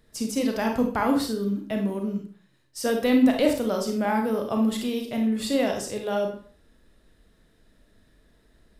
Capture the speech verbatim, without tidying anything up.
aktiviteter, der er på bagsiden af månen. Så dem, der efterlades i mørket og måske ikke analyseres eller